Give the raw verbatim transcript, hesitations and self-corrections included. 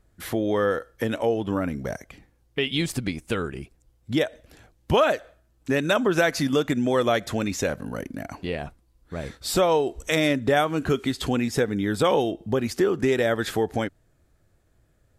for an old running back. It used to be thirty. Yeah. But that number's actually looking more like twenty-seven right now. Yeah. Right. So, and Dalvin Cook is twenty-seven years old, but he still did average four point